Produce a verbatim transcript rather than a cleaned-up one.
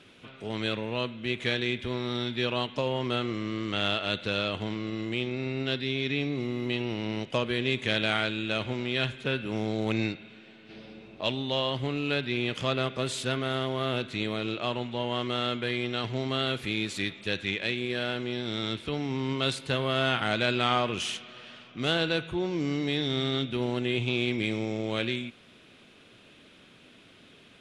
من ربك لتنذر قوما ما أتاهم من نذير من قبلك لعلهم يهتدون الله الذي خلق السماوات والأرض وما بينهما في ستة أيام ثم استوى على العرش ما لكم من دونه من ولي